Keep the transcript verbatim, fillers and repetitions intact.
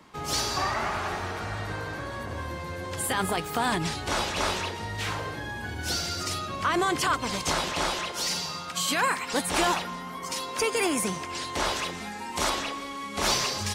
Sounds like fun. I'm on top of it. Sure, let's go. Take it easy.